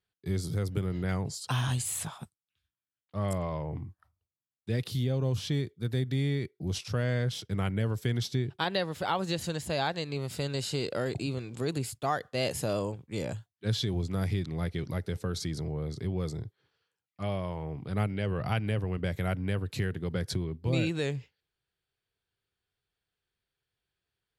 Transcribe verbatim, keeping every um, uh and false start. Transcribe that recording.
is has been announced. I saw it. Um, that Kyoto shit that they did was trash, and I never finished it. I never. I was just gonna say I didn't even finish it or even really start that. So yeah, that shit was not hitting like it like that first season was. It wasn't. Um, and I never, I never went back, and I never cared to go back to it. But me either.